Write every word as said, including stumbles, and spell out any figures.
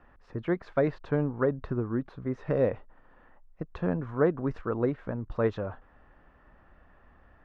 Cedric's face turned red to the roots of his hair. It turned red with relief and pleasure.